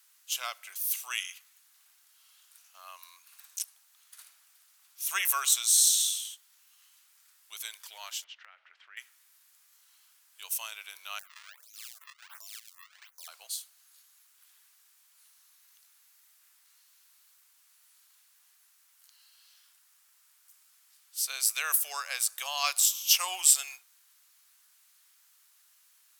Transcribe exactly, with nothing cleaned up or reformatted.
chapter three. Um, three verses within Colossians chapter three. You'll find it in nine Bibles. It says, therefore, as God's chosen